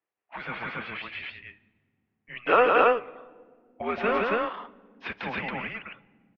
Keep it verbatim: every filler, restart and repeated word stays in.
Vous avez modifié une âme au hasard? C'est horrible.